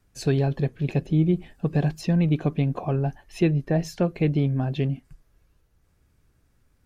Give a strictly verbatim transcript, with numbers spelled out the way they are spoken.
Presso gli altri applicativi operazioni di copia-incolla sia di testo che di immagini.